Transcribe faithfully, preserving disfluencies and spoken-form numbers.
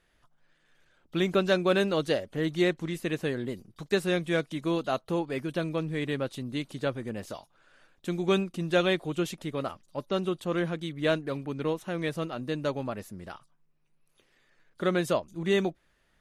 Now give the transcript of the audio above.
블링컨 장관은 어제 벨기에 브뤼셀에서 열린 북대서양조약기구 나토 외교장관 회의를 마친 뒤 기자회견에서 중국은 긴장을 고조시키거나 어떤 조처를 하기 위한 명분으로 사용해선 안 된다고 말했습니다. 그러면서 우리의 목